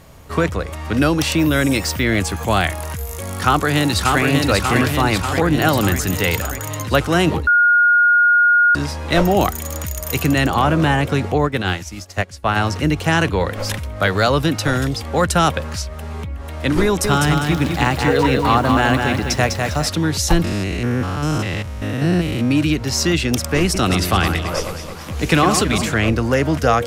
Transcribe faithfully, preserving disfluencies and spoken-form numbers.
quickly, with no machine learning experience required. Comprehend is trained to identify important elements in data, like language and more. It can then automatically organize these text files into categories by relevant terms or topics. In real time, you can accurately and automatically detect customer sentiment and immediate decisions based on these findings. It can also be trained to label documents